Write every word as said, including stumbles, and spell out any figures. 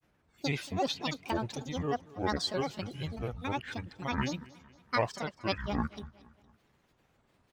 Systems connected to Europe when surfing in the merchant marine after the